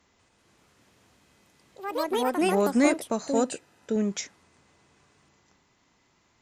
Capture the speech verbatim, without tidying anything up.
Водный, Водный поход, поход Тунч.